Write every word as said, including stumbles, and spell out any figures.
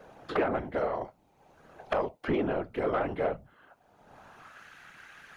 Galangal, Alpino Galanga,